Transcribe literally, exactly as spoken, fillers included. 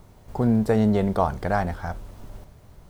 คุณใจเย็นๆก่อนก็ได้นะครับ